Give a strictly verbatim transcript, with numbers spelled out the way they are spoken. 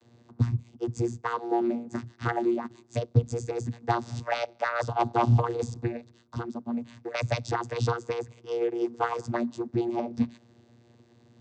It is the moment, hallelujah, the pity says, the fragrance of the Holy Spirit comes upon me. Blessed translation says, he revives my drooping head.